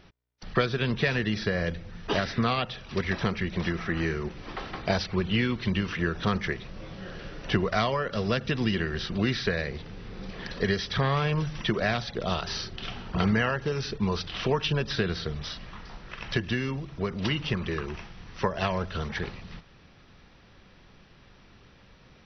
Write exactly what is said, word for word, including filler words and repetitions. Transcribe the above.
President Kennedy said, "Ask not what your country can do for you, ask what you can do for your country." To our elected leaders, we say, it is time to ask us, America's most fortunate citizens, to do what we can do for our country.